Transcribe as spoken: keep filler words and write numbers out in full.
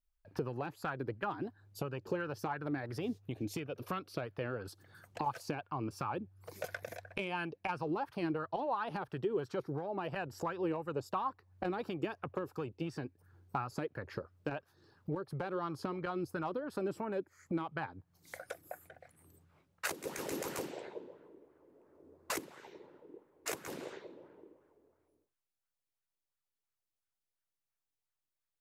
to the left side of the gun, so they clear the side of the magazine. You can see that the front sight there is offset on the side. And as a left-hander, all I have to do is just roll my head slightly over the stock, and I can get a perfectly decent uh, sight picture. That works better on some guns than others, and this one, it's not bad.